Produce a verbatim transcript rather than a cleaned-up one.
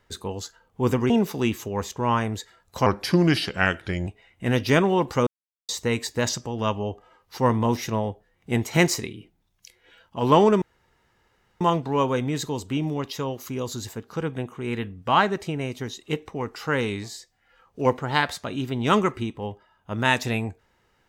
musicals with the painfully forced rhymes, cartoonish acting, and a general approach to the stakes decibel level for emotional intensity. Alone among Broadway musicals, Be More Chill feels as if it could have been created by the teenagers it portrays, or perhaps by even younger people imagining